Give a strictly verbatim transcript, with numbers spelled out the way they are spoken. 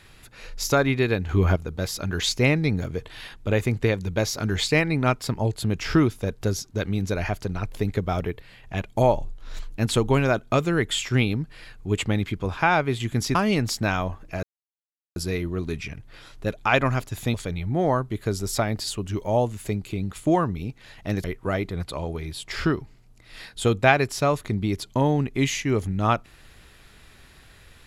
studied it and who have the best understanding of it, but I think they have the best understanding, not some ultimate truth that does that means that I have to not think about it at all. And so going to that other extreme, which many people have, is you can see science now as as a religion, that I don't have to think anymore because the scientists will do all the thinking for me, and it's right and it's always true. So that itself can be its own issue of not